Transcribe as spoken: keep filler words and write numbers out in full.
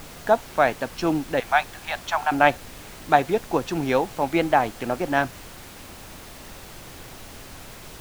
cấp phải tập trung đẩy mạnh thực hiện trong năm nay. Bài viết của Trung Hiếu, phóng viên Đài Tiếng nói Việt Nam.